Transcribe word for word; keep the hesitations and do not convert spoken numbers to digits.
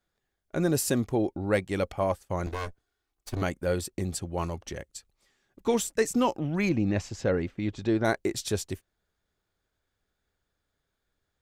and then a simple regular pathfinder to make those into one object. Of course, it's not really necessary for you to do that. It's just if